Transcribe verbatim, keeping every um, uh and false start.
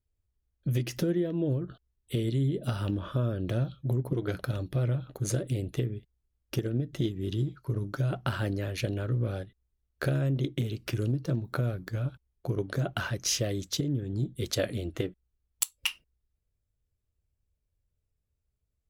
Victoria Mall eri aha muhanda gurikuruga Kampala kuza Entebbe, kilomita ibiri kuruga aha nyanja Narubaare kandi eri kilomita mukaaga kuruga aha kishaayi ky'enyonyi ekya Entebbe.